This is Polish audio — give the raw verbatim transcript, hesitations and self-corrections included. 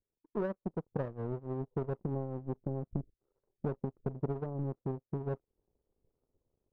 ułatwi to sprawę, jeżeli się zaczyna gdzieś tam jakieś, jakieś wdrażanie, czy, czy